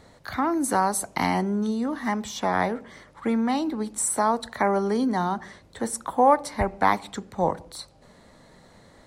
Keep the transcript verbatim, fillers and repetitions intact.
Kansas and New Hampshire remained with South Carolina to escort her back to port.